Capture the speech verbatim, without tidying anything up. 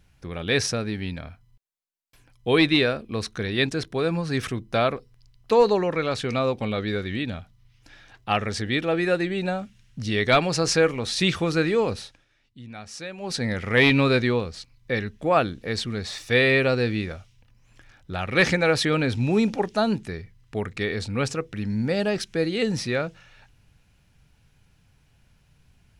naturaleza divina. Hoy día, los creyentes podemos disfrutar todo lo relacionado con la vida divina. Al recibir la vida divina, llegamos a ser los hijos de Dios y nacemos en el reino de Dios, el cual es una esfera de vida. La regeneración es muy importante porque es nuestra primera experiencia